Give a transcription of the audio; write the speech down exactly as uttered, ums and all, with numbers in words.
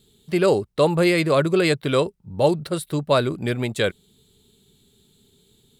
తిలో తొంభై ఐదు అడుగుల ఎత్తులో బౌద్ధ స్థూపాలు నిర్మించారు.